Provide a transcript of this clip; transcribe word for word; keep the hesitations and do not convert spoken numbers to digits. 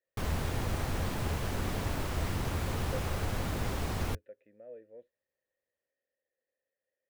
takiej małej wąskiej